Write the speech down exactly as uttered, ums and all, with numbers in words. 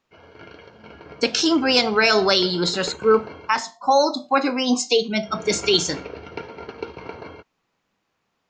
The Cambrian Railway Users Group has called for the reinstatement of the station.